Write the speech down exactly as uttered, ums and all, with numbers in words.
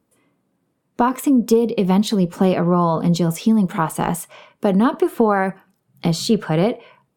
Boxing did eventually play a role in Jill's healing process, but not before, as she put it,